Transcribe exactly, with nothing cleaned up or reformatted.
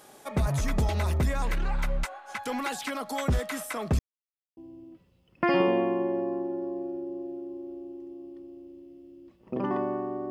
Bate igual martelo. Tamo na esquina, conexão.